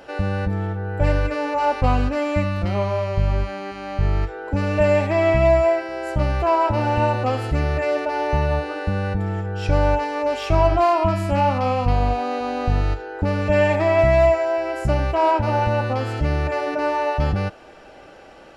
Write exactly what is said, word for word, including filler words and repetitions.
Banyuwa balikan kulehe santa basipela shosholosa kulehe santa basipela